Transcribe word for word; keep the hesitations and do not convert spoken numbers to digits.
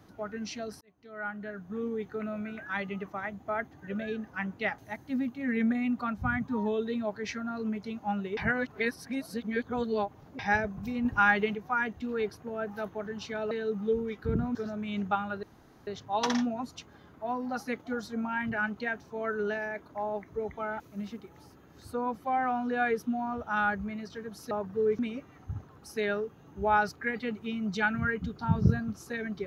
potential sector under blue economy identified but remain untapped. Activity remain confined to holding occasional meeting only. Have been identified to exploit the potential blue economy in Bangladesh. Almost all the sectors remained untapped for lack of proper initiatives. So far, only a small administrative cell of blue economy cell was created in January two thousand seventeen.